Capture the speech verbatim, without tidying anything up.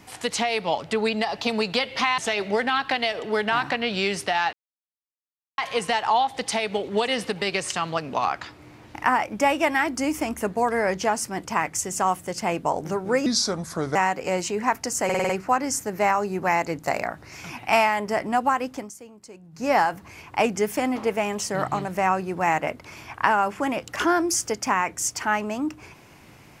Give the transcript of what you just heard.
the table? Do we know, can we get past say we're not going to we're not yeah. going to use that? Is that off the table? What is the biggest stumbling block? Uh, Dagan, I do think the border adjustment tax is off the table. The reason for that is you have to say, what is the value added there? And uh, nobody can seem to give a definitive answer mm-hmm. on a value added. Uh, when it comes to tax timing,